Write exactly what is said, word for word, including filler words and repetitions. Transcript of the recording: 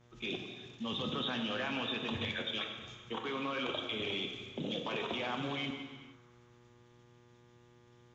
porque nosotros añoramos esa integración. Yo fui uno de los que me parecía muy